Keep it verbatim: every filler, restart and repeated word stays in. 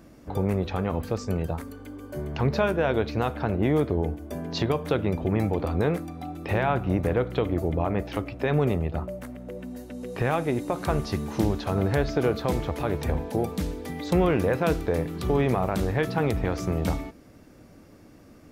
고민이 전혀 없었습니다. 경찰대학을 진학한 이유도 직업적인 고민보다는 대학이 매력적이고 마음에 들었기 때문입니다. 대학에 입학한 직후 저는 헬스를 처음 접하게 되었고 스물네 살 때 소위 말하는 헬창이 되었습니다.